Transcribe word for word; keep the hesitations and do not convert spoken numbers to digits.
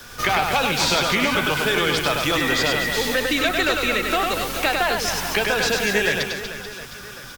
Catalsa, kilómetro cero, estación de Sants. Un vecino que lo tiene todo. Catalsa. Catalsa tiene el